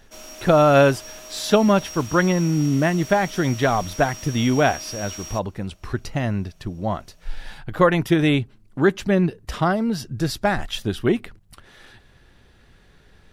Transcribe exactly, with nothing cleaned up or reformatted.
Because so much for bringing manufacturing jobs back to the U S, as Republicans pretend to want. According to the Richmond Times-Dispatch this week,